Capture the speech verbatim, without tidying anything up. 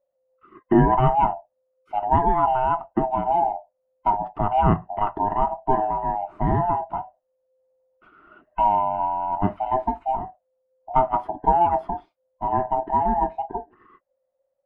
Hola, acabo de leer tu menú. Me gustaría recorrer por la zona. Ah, la filosofía. Me resultó gracioso. ¿No lo encontré lógico?